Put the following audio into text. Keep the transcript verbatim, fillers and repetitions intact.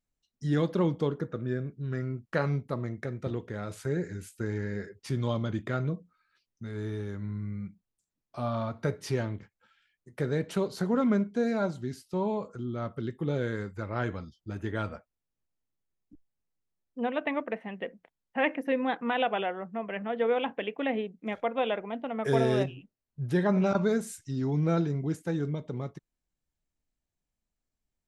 Y otro autor que también me encanta, me encanta lo que hace, este chinoamericano, eh, uh, Ted Chiang, que de hecho seguramente has visto la película de The Arrival, La Llegada. No lo tengo presente. Sabes que soy ma- mala para los nombres, ¿no? Yo veo las películas y me acuerdo del argumento, no me acuerdo Eh, del... Llegan naves y una lingüista y un matemático